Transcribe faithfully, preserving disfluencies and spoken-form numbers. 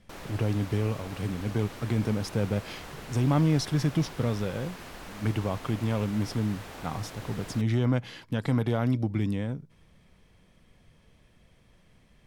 údajně byl a údajně nebyl agentem S T B. Zajímá mě, jestli si tu v Praze, my dva klidně, ale myslím nás tak obecně, žijeme v nějaké mediální bublině.